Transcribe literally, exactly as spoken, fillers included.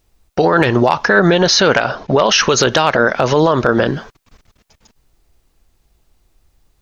Born in Walker, Minnesota, Welsh was a daughter of a lumberman.